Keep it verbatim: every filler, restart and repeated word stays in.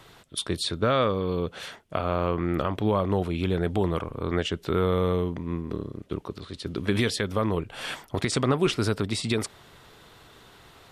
так сказать, да, амплуа новой Елены Боннер, значит, только, так сказать, версия два ноль. Вот если бы она вышла из этого диссидентского